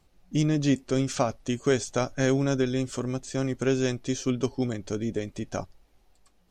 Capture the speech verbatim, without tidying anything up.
In Egitto, infatti, questa è una delle informazioni presenti sul documento d'identità.